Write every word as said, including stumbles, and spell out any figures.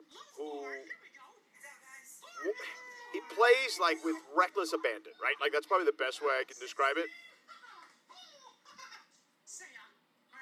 who he plays like with reckless abandon, right? Like that's probably the best way I can describe it.